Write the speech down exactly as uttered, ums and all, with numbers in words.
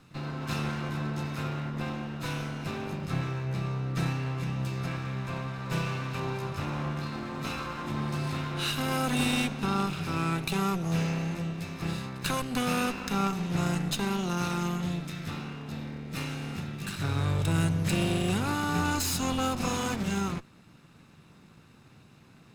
Hari bahagiamu kan datang menjelang, kau dan dia selamanya